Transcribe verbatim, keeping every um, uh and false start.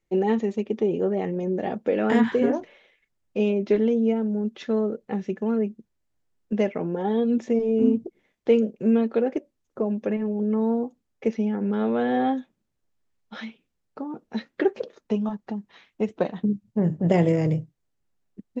Apenas ese que te digo de almendra, pero antes Ajá. eh, yo leía mucho así como de, de romance. Ten- me acuerdo que compré uno que se llamaba, ay, ¿cómo? Ah, creo que lo tengo acá. Espera, Ujú. Dale, dale.